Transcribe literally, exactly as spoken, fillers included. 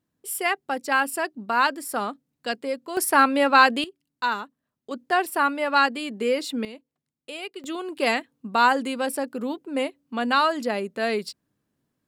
उन्नैस सए पचासक बादसँ कतेको साम्यवादी आ उत्तर साम्यवादी देशमे एक जूनकेँ बाल दिवसक रूपमे मनाओल जाइत अछि।